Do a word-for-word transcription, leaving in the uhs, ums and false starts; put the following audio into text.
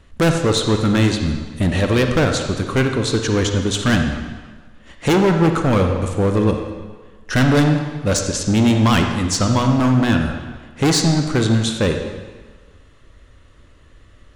Breathless with amazement and heavily oppressed with the critical situation of his friend, Hayward recoiled before the look, trembling lest its meaning might, in some unknown manner, hasten the prisoner's fate.